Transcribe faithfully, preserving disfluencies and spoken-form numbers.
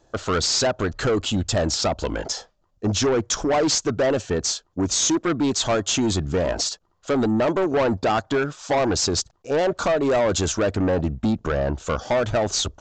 for a separate C O Q ten supplement. Enjoy twice the benefits with SuperBeets Heart Chews Advanced from the number one doctor, pharmacist, and cardiologist recommended beet brand for heart health support.